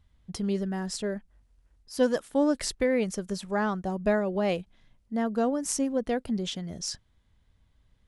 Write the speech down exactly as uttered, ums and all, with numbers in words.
to me the master, so that full experience of this round thou bear away. Now go and see what their condition is.